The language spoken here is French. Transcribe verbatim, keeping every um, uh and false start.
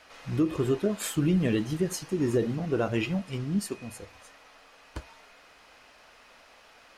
D'autres auteurs soulignent la diversité des aliments de la région et nient ce concept.